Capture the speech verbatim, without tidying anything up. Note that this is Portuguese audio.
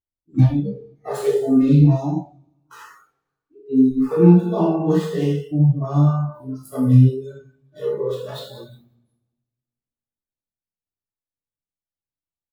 né? Passei com meu irmão e foi muito bom, gostei, com a irmã, com a família, eu gosto bastante.